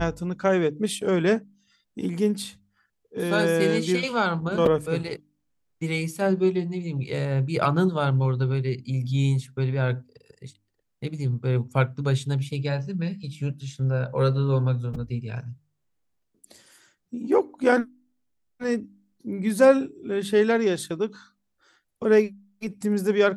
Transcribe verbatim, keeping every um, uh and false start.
hayatını kaybetmiş. Öyle ilginç Sen senin e, şey bir var mı? coğrafya. Böyle bireysel böyle ne bileyim e, bir anın var mı orada böyle ilginç böyle bir ar- e, ne bileyim böyle farklı başına bir şey geldi mi? Hiç yurt dışında orada da olmak zorunda değil yani. Yok yani güzel şeyler yaşadık. Oraya gittiğimizde bir